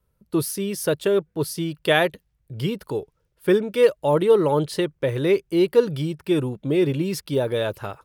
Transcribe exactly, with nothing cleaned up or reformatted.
तुस्सी सच अ पुस्सीकैट गीत को फ़िल्म के ऑडियो लॉन्च से पहले एकल गीत के रूप में रिलीज़ किया गया था।